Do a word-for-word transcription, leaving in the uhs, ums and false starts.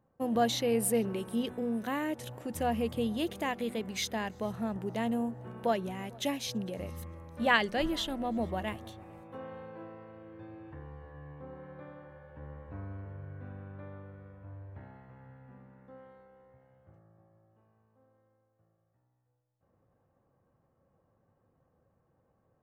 باشه زندگی اونقدر کوتاهه که یک دقیقه بیشتر با هم بودن و باید جشن گرفت. یلدای شما مبارک.